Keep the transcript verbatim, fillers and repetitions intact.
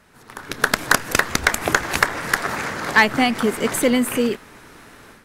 I thank His Excellency